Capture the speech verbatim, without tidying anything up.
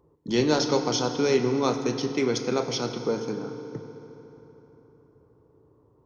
Jende asko pasatu da Irungo gaztetxetik bestela pasatuko ez zena.